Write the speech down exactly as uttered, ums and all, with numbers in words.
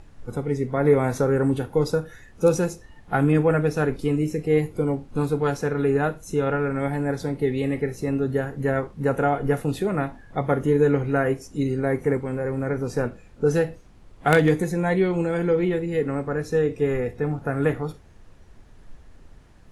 puestos principales y van a desarrollar muchas cosas. Entonces a mí me pone a pensar, ¿quién dice que esto no, no se puede hacer realidad si ahora la nueva generación que viene creciendo ya ya ya, traba, ya funciona a partir de los likes y dislikes que le pueden dar en una red social? Entonces, a ver, yo este escenario una vez lo vi, yo dije, no me parece que estemos tan lejos.